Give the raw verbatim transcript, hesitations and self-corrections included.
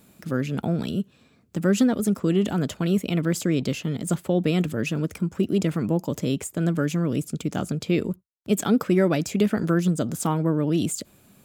version only. The version that was included on the twentieth anniversary edition is a full band version with completely different vocal takes than the version released in two thousand two. It's unclear why two different versions of the song were released.